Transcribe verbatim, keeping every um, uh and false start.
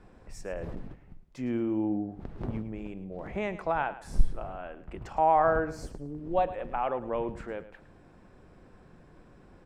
I said, do you mean more hand claps, uh, guitars? What about a road trip